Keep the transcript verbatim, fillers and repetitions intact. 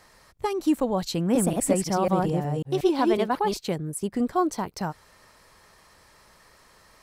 Thank you for watching this episode of our video. If you have any questions, you can contact us.